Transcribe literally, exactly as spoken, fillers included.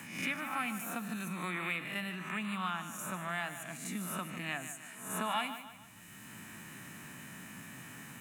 if you ever find something doesn't go your way, but then it'll bring you on somewhere else or choose something else. So I